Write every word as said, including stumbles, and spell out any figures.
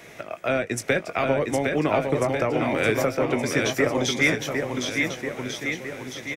Äh, ins Bett, aber äh, heute Morgen Bett, ohne aufgewacht. Darum äh, ist das heute ein bisschen schwer und stehen.